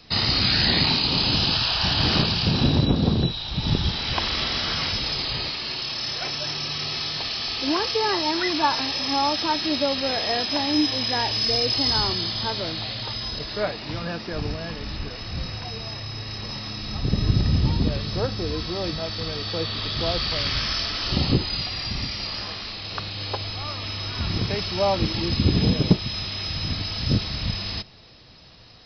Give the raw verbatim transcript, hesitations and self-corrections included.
One thing I am about helicopters over airplanes is that they can um hover. That's right. You don't have to have a landing strip. Yeah, in Berkeley, there's really not so many places to fly planes. It takes a while to get used to the air.